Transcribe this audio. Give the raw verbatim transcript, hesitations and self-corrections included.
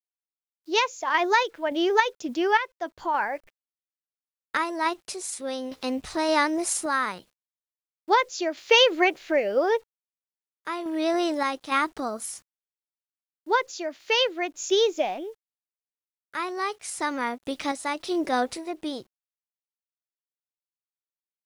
Yes, I like. What do you like to do at the park? I like to swing and play on the slide. What's your favorite fruit? I really like apples. What's your favorite season? I like summer because I can go to the beach.